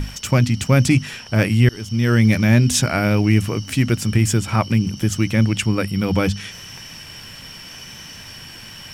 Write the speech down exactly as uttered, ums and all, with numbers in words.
twenty twenty uh, year is nearing an end. Uh, we have a few bits and pieces happening this weekend, which we'll let you know about